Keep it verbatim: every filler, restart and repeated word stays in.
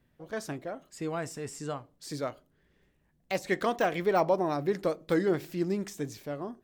À peu près cinq heures? C'est, ouais, c'est six heures. six heures. Est-ce que quand t'es arrivé là-bas dans la ville, t'as, t'as eu un feeling que c'était différent?